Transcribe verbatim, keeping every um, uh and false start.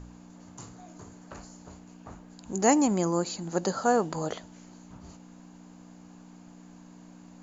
даня милохин выдыхаю боль